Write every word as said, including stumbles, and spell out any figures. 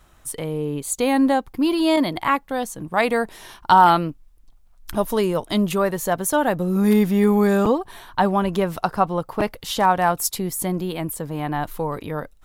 She's a stand-up comedian and actress and writer. Um, hopefully you'll enjoy this episode. I believe you will. I want to give a couple of quick shout-outs to Cindy and Savannah for your